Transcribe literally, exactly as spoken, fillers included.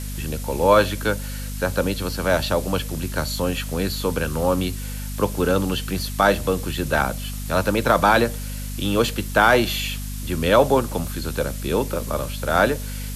ginecológica. Certamente você vai achar algumas publicações com esse sobrenome procurando nos principais bancos de dados. Ela também trabalha em hospitais de Melbourne como fisioterapeuta, lá na Austrália,